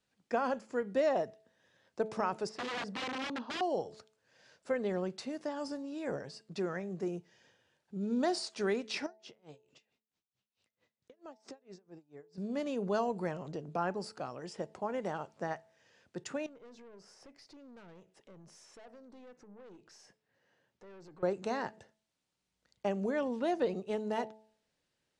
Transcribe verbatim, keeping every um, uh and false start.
God forbid. The prophecy has been on hold for nearly two thousand years during the Mystery Church Age. In my studies over the years, many well-grounded Bible scholars have pointed out that between Israel's sixty-ninth and seventieth weeks, there is a great gap. And we're living in that